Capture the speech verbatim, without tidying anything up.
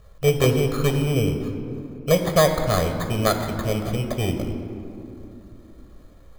They didn't create. Let's not try too much attention to them.